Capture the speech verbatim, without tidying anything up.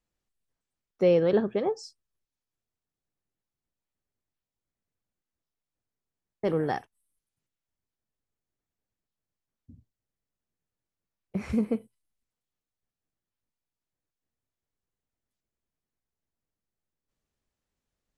¿Te doy las opciones? Celular.